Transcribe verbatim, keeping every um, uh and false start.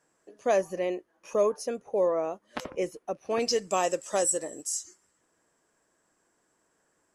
The president pro tempore is appointed by the president.